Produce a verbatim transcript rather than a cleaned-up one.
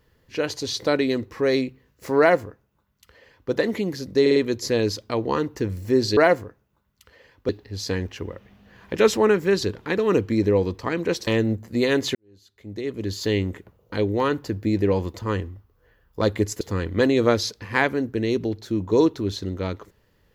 just to study and pray forever. But then King David says, I want to visit forever, but his sanctuary. I just want to visit. I don't want to be there all the time. Just And the answer is, King David is saying, I want to be there all the time, like it's the time. Many of us haven't been able to go to a synagogue